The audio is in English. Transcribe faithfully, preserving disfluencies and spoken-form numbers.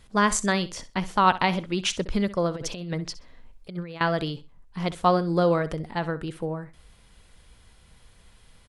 Last night, I thought I had reached the pinnacle of attainment. In reality, I had fallen lower than ever before.